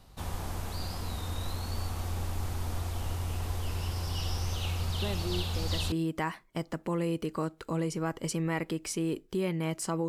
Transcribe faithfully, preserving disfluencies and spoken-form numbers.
Olen viitteitä siitä, että poliitikot olisivat esimerkiksi tienneet savu